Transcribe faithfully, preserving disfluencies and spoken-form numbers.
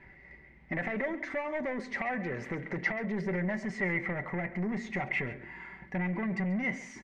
And if I don't follow those charges, the, the charges that are necessary for a correct Lewis structure, then I'm going to miss